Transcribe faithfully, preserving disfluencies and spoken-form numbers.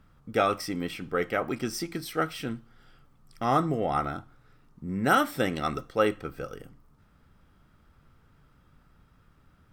Galaxy Mission Breakout, we could see construction on Moana, nothing on the Play Pavilion.